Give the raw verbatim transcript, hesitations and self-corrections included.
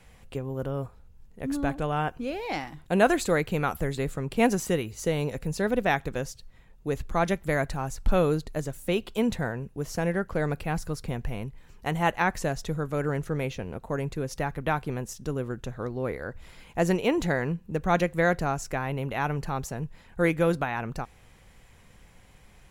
give a little, expect well, a lot. Yeah. Another story came out Thursday from Kansas City saying a conservative activist with Project Veritas posed as a fake intern with Senator Claire McCaskill's campaign and had access to her voter information, according to a stack of documents delivered to her lawyer. As an intern, the Project Veritas guy named Adam Thompson, or he goes by Adam Thompson,